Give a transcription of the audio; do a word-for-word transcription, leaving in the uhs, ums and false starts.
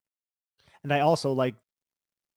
And I also like